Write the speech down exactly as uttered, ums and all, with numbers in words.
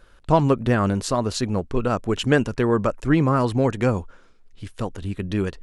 Tom looked down and saw the signal put up, which meant that there were but three miles more to go. He felt that he could do it.